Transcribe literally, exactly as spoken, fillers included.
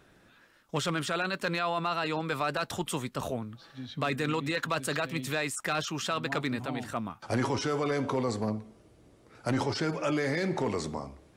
ראש הממשלה נתניהו אמר היום בוועדת חוץ וביטחון, ביידן לא דייק בהצגת מתווה העסקה שאושר בקבינט המלחמה. אני חושב עליהם כל הזמן. אני חושב עליהם כל הזמן.